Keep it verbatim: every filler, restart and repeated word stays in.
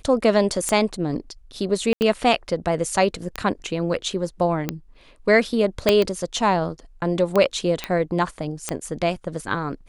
little given to sentiment, he was really affected by the sight of the country in which he was born, where he had played as a child, and of which he had heard nothing since the death of his aunt,